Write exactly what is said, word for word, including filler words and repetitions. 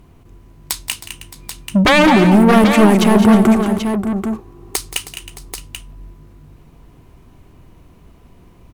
Bọ́ọ̀lù níwájú ajá dúdú.